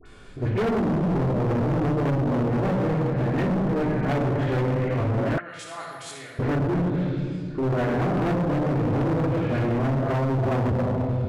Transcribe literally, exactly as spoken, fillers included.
aristocracy.